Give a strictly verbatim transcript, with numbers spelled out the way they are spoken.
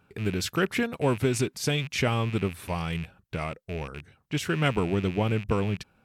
in the description or visit s t john the divine dot org. Just remember, we're the one in Burlington.